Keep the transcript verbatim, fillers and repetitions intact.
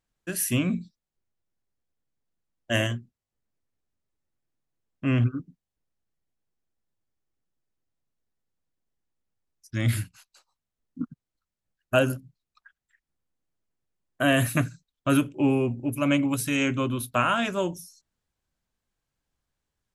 Sim, é. Uhum, sim. Mas, é, mas o, o, o Flamengo você herdou dos pais ou...